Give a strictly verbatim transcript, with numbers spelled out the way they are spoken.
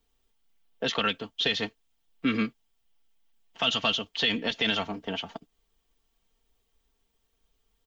Es correcto, sí, sí. Ujú. Falso, falso. Sí, es, tienes razón, tienes razón.